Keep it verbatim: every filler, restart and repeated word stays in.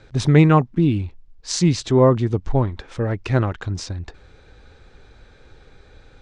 This may not be. Cease to argue the point, for I cannot consent.